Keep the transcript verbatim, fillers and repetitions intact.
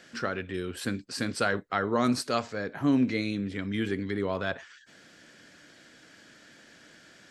try to do since since I, I run stuff at home games, you know, music and video, all that.